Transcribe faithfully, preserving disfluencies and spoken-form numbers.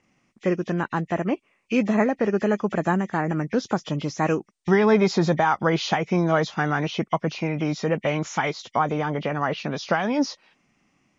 పెరుగుతున్న అంతరమే ఈ ధరల పెరుగుదలకు ప్రధాన కారణమంటూ స్పష్టం చేశారు. Really this is about reshaping those home ownership opportunities that are being faced by the younger generation of Australians.